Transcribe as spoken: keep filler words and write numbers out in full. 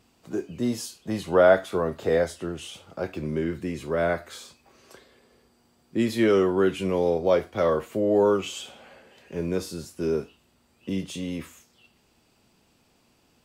th these these racks are on casters. I can move these racks. These are the original LifePower fours, and this is the E G